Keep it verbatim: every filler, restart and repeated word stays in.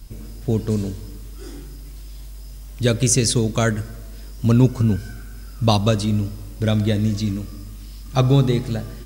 photo नूं जां किसी सो कार्ड मनुख नूं, बाबा जी नूं, ब्रह्म ज्ञानी जी नूं अगों देख लै,